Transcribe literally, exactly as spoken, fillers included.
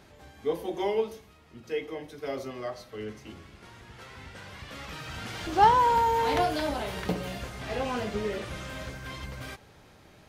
Go for gold and take home two thousand lakhs for your team. Bye! I don't know what I'm doing. I don't want to do this.